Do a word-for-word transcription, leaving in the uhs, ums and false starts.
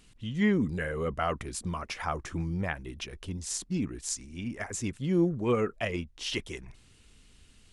You know about as much how to manage a conspiracy as if you were a chicken.